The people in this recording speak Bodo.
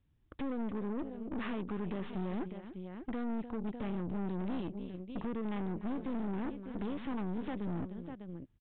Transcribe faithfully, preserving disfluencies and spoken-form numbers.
Turun Guru Bhai Gurudas-nya गावनि कवितायाव बुंदों दि गुरु नानकनि जोनोमा बे सानावनो जादोंमोन।